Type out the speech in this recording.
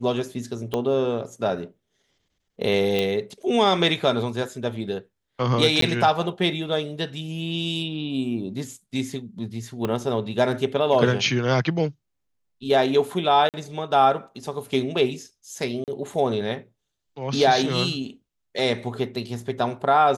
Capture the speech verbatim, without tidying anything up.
lojas físicas em toda a cidade. É, tipo uma Americanas, vamos dizer assim, da vida. E Aham, aí ele entendi. tava no período ainda de, de, de, se- de segurança, não, de garantia pela loja. Garantia, né? Ah, que bom. E aí eu fui lá, eles mandaram, e só que eu fiquei um mês sem o fone, né? E Nossa senhora. aí, é, porque tem que respeitar um prazo